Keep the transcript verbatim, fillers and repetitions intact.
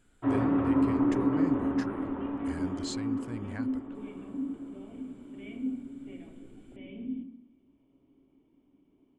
Then they came to a mango tree, and the same thing happened.